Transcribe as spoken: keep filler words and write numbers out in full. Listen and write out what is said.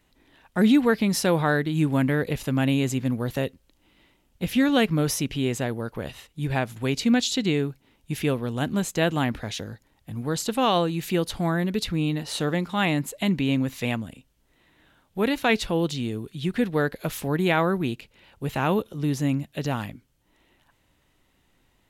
Are you working so hard you wonder if the money is even worth it? If you're like most C P As I work with, you have way too much to do, you feel relentless deadline pressure, and worst of all, you feel torn between serving clients and being with family. What if I told you you could work a forty-hour week without losing a dime?